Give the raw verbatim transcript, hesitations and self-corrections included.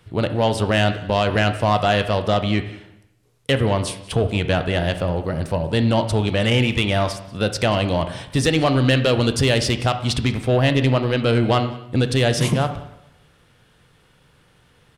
When it rolls around by round five A F L W, everyone's talking about the A F L Grand Final. They're not talking about anything else that's going on. Does anyone remember when the T A C Cup used to be beforehand? Anyone remember who won in the T A C Cup?